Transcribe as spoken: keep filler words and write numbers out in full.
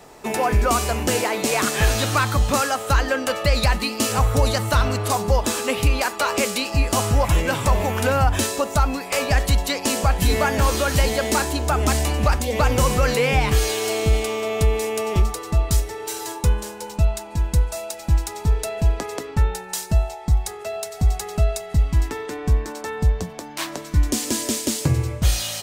원로 담배야야 제발 커플러 살렸는데 때야디 이 어호야 사무 터보 내 히야타 에디 이 어호 나 허고 클럽 포사무 에야 지제 이 바티 바노돌레 야 바티 바티 바티 바노돌레